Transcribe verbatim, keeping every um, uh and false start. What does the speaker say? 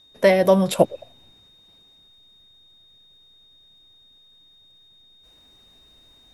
네, 너무 좋아.